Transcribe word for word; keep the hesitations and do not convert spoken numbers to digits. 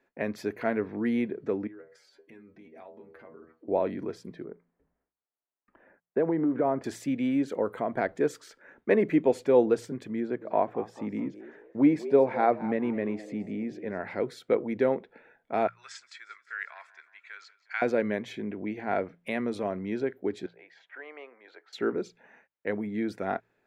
and to kind of read the lyrics in the album cover while you listen to it. Then we moved on to C Ds or compact discs. Many people still listen to music off of C Ds. We still have many, many C Ds in our house, but we don't uh, listen to them very often because, as I mentioned, we have Amazon Music, which is a streaming music service, and we use that